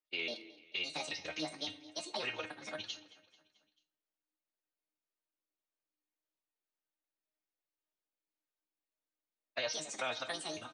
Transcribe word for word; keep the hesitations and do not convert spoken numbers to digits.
eh, eh, instalaciones interactivas también. Y así hay varios lugares para conocer los nichos. Hay así, es una provincia de Lima.